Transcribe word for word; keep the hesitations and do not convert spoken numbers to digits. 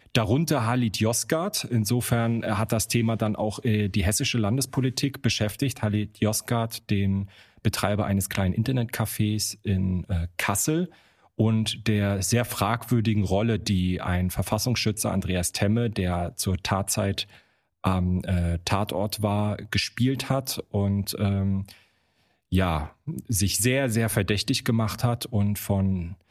Darunter Halit Yozgat. Insofern hat das Thema dann auch äh, die hessische Landespolitik beschäftigt. Halit Yozgat, den Betreiber eines kleinen Internetcafés in äh, Kassel und der sehr fragwürdigen Rolle, die ein Verfassungsschützer Andreas Temme, der zur Tatzeit am äh, Tatort war, gespielt hat und ähm, ja, sich sehr, sehr verdächtig gemacht hat und von